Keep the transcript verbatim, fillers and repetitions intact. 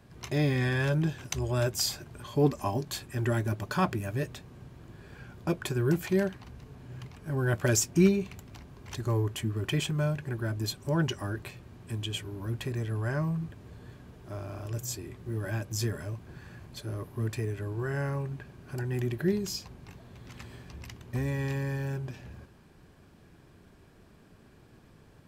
And let's hold Alt and drag up a copy of it up to the roof here. And we're going to press E to go to rotation mode. I'm going to grab this orange arc and just rotate it around. Uh, let's see, we were at zero. So rotate it around one hundred eighty degrees. And